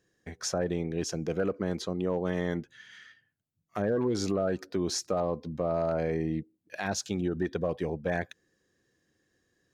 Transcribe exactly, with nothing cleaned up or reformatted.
exciting recent developments on your end. I always like to start by asking you a bit about your back.